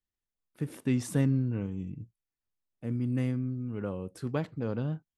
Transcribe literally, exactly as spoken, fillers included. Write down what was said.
fifty Cent rồi Eminem rồi đồ Tupac đồ đó.